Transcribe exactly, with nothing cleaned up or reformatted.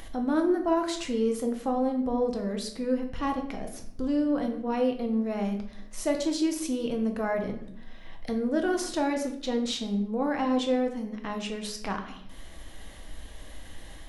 Among the box trees and fallen boulders grew hepaticas, blue and white and red, such as you see in the garden, and little stars of gentian more azure than the azure sky.